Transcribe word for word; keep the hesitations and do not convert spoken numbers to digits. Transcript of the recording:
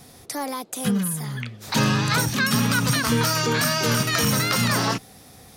Toller Tänzer.